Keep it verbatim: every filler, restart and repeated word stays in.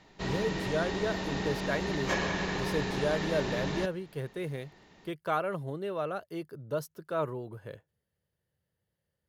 यह जियार्डिया इंटेस्टाइनलिस, जिसे जियार्डिया लैंबिया भी कहते हैं, के कारण होने वाला एक दस्त का रोग है।